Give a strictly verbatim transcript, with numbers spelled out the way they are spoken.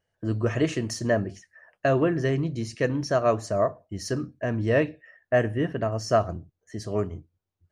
deg uḥric n tesnamekt, awal d ayen i d-yeskanen taɣawsa, isem, amyag, arbib neɣ assaɣen, tisɣunin.